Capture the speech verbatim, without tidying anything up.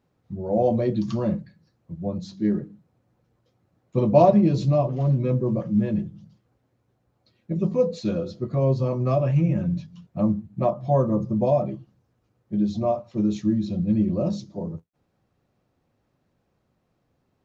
We're all made to drink of one spirit. For the body is not one member, but many. If the foot says, because I'm not a hand, I'm not part of the body, it is not for this reason any less part of